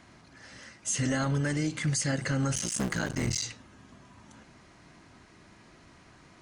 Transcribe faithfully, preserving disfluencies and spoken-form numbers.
Selamünaleyküm Serkan, nasılsın kardeş?